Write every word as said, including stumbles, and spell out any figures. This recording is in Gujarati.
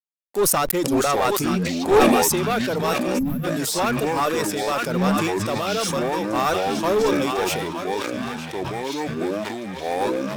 લોકો સાથે જોડાવાથી કોઈની સેવા કરવાથી નિસ્વાર્થ ભાવે સેવા કરવાથી તમારા મનનો ભાર હળવો થઈ જશે.